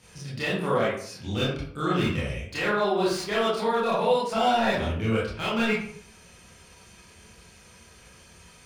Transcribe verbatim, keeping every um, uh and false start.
Denverites. Limp early day. Daryl was Skeletor the whole time. I knew it. How many...